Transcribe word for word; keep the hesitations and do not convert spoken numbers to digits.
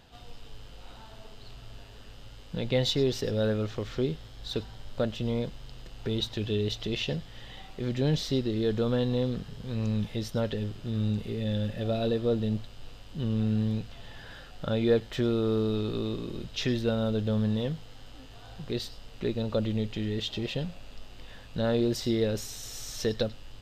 You can see it's available for free. So continue page to the registration. If you don't see that your domain name um, is not uh, um, uh, available, then um, uh, you have to choose another domain name. Okay, click on continue to registration. Now you'll see a setup